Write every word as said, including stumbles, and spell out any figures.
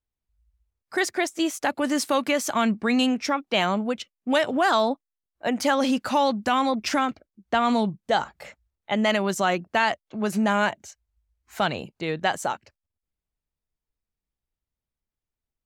Chris Christie stuck with his focus on bringing Trump down, which went well until he called Donald Trump Donald Duck. And then it was like, that was not funny, dude. That sucked.